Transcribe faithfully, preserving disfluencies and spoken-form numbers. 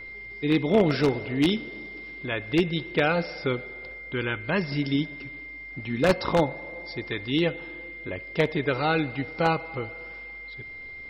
Célébrons aujourd'hui la dédicace de la basilique du Latran, c'est-à-dire la cathédrale du pape.